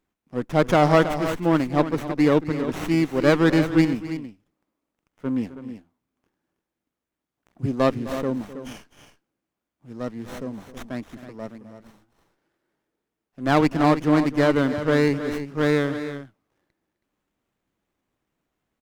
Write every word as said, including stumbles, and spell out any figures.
Lord, touch our hearts this morning. Help us to be open to receive whatever it is we need from you. We love you so much. We love you so much. Thank you for loving us. And now we can all join together and pray this prayer.